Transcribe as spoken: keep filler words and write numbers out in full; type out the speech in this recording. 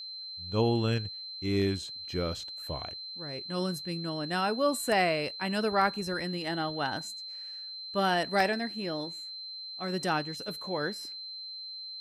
Nolan is just fine. Right. Nolan's being Nolan. Now, I will say, I know the Rockies are in the N L West, but right on their heels are the Dodgers, of course.